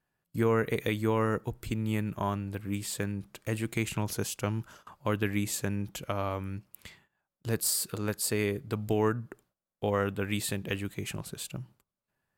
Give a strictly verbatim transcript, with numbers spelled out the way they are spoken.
your uh, your opinion on the recent educational system or the recent um, let's let's say the board or the recent educational system.